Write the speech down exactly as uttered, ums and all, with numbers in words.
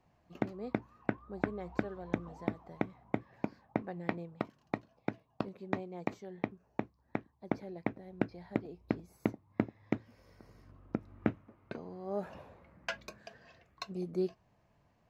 देखने में मुझे नेचुरल वाला मज़ा आता है बनाने में, क्योंकि मैं नेचुरल अच्छा लगता है मुझे हर एक चीज़। तो ये देख